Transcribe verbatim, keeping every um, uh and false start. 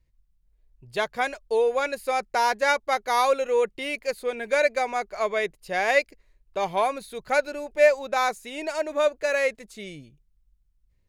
जखन ओवनसँ ताजा पकाओल रोटीक सोन्हगर गमक अबैत छैक तँ हम सुखद रूपेँ उदासीन अनुभव करैत छी।